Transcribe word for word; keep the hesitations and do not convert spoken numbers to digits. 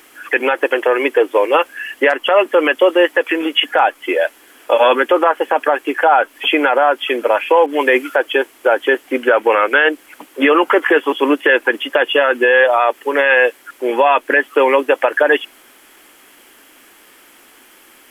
terminate pentru o anumită zonă, iar cealaltă metodă este prin licitație. Metoda asta s-a practicat și în Arad și în Brașov, unde există acest, acest tip de abonament. Eu nu cred că este o soluție fericită aceea de a pune cumva preț pe un loc de parcare și